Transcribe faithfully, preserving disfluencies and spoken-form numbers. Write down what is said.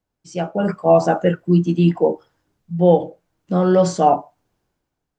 sia qualcosa per cui ti dico, boh, non lo so.